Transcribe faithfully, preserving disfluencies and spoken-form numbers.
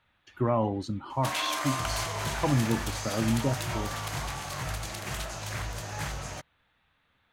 growls and harsh shrieks, common vocal styles in deathcore.